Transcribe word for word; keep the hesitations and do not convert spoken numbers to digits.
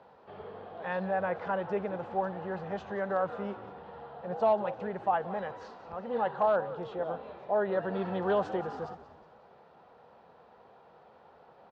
and then I kind of dig into the four hundred years of history under our feet, and it's all in like three to five minutes. I'll give you my card in case you ever, or you ever need any real estate assistance.